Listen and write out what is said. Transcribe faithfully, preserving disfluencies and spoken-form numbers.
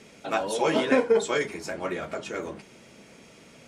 嗱，所以咧，所以其實我哋又得出一個